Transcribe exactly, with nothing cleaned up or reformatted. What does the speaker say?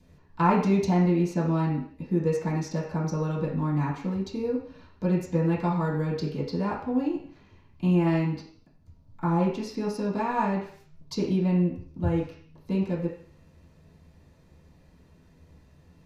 I do tend to be someone who this kind of stuff comes a little bit more naturally to, but it's been like a hard road to get to that point. And I just feel so bad to even like think of the